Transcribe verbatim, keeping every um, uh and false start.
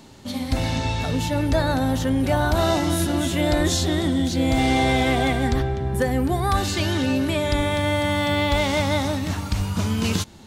好想大声告诉全世界，在我心里面。